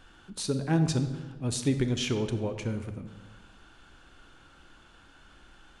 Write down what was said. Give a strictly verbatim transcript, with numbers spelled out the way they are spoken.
St Anton are sleeping ashore to watch over them.